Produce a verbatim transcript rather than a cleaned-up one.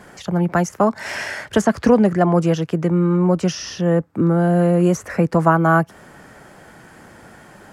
Szanowni Państwo, w czasach trudnych dla młodzieży, kiedy młodzież jest hejtowana,